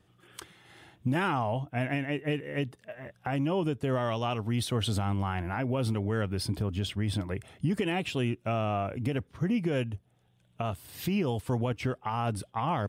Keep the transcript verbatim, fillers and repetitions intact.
Now, and, and it, it, it, I know that there are a lot of resources online, and I wasn't aware of this until just recently. You can actually uh, get a pretty good uh, feel for what your odds are